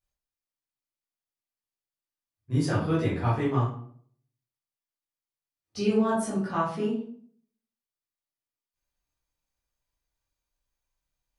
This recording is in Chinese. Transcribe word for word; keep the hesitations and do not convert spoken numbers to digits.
你想喝点咖啡吗？Do you want some coffee?